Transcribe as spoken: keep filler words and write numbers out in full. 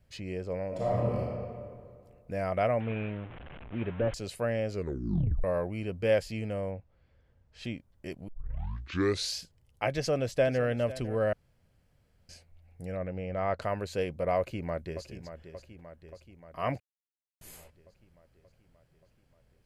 she is a long time ago. Now, that don't mean we the bestest friends or, or we the best, you know. She, it just, I just understand her enough to where, you know what I mean? I'll conversate, but I'll keep my distance. I'll keep my distance. I'm